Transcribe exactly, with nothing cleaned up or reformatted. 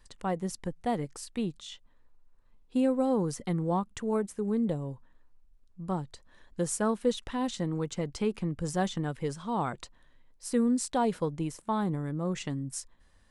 by this pathetic speech. He arose and walked towards the window, but the selfish passion which had taken possession of his heart soon stifled these finer emotions,